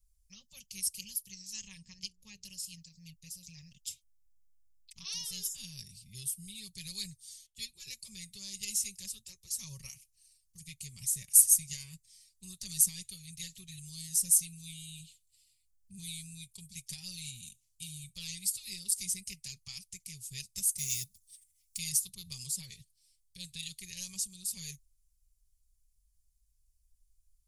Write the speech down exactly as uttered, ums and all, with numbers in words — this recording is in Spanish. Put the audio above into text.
No, porque es que los precios arrancan de cuatrocientos mil pesos la noche. Entonces, ay, Dios mío, pero bueno, yo igual le comento a ella y si en caso tal, pues ahorrar. Porque ¿qué más se hace? Si ya uno también sabe que hoy en día el turismo es así muy, muy, muy complicado y, y por ahí he visto videos que dicen que tal parte, que ofertas, que, que esto, pues vamos a ver. Pero entonces yo quería más o menos saber